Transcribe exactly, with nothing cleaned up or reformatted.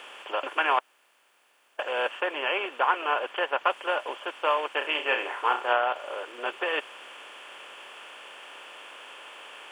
ثمانية وعشرين. ثاني عيد عندنا ثلاثة قتلى وستة وثلاثين جريح، معناتها نتائج